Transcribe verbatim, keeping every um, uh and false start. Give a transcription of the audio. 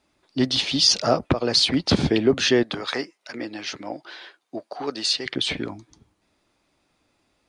L'édifice a par la suite fait l'objet de réaménagements au cours des siècles suivants.